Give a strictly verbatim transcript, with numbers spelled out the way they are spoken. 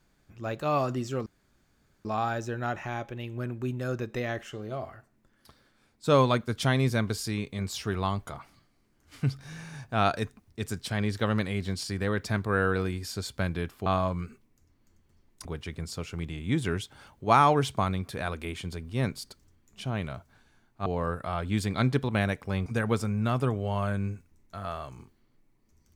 Like, oh, these are lies, they're not happening, when we know that they actually are. So, like the Chinese embassy in Sri Lanka, uh, it it's a Chinese government agency. They were temporarily suspended for um, which against social media users while responding to allegations against China uh, or uh, using undiplomatic links. There was another one. Um,